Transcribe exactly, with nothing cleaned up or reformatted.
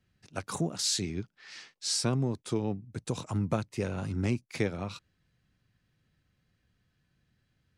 לקחו אסיר, שמו אותו בתוך אמבטיה עם מי קרח,